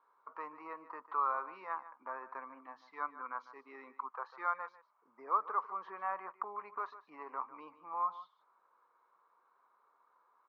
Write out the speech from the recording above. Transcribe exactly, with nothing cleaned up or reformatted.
Pendiente todavía la determinación de una serie de imputaciones de otros funcionarios públicos y de los mismos